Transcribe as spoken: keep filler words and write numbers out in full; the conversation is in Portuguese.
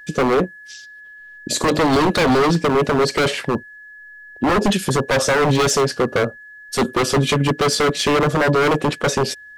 também. Escuto muita música, muita música, eu acho, tipo, muito difícil passar um dia sem escutar. Eu sou do tipo de pessoa que chega no final do ano e tem, tipo assim,